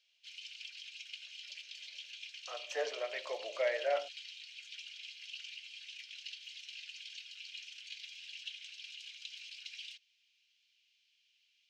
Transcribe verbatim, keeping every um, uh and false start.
Antzezlaneko bukaera